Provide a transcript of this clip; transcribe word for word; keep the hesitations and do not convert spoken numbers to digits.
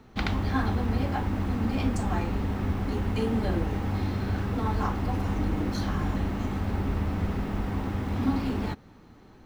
ค่ะมันไม่ได้แบบมันไม่ได้ enjoy eating เลยนอนหลับก็ฝันถึงลูกค้าอย่างเงี้ยนอนเห็น